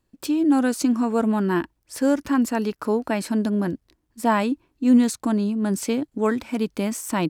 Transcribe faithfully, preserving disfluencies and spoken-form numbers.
नैथि नरसिंहवर्मनआ शोर थानसालिखौ गायसनदोंमोन, जाय इउनेस्क'नि मोनसे वर्ल्ड हेरिटेज साइट।